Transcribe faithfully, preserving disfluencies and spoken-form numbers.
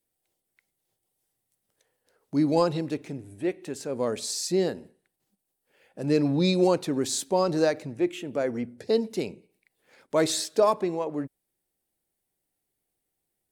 We want him to convict us of our sin. And then we want to respond to that conviction by repenting, by stopping what we're doing.